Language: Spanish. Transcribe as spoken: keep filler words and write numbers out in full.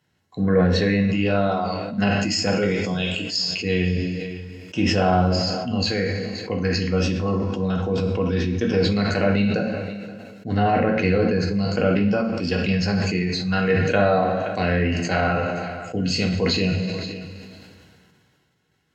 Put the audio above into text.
como lo hace hoy en día un artista de reggaetón X, que quizás, no sé, por decirlo así, por, por una cosa, por decir que te des una cara linda, una barra que te des una cara linda, pues ya piensan que es una letra para dedicar full cien por ciento.